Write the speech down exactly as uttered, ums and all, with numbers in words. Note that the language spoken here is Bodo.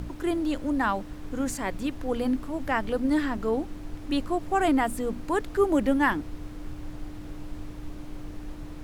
इउक्रेननि उनाव रुसआ दि पलेन्डखौ गाग्लोबनो हागौ, बेखौ फरायना जोबोद गोमोदों आं।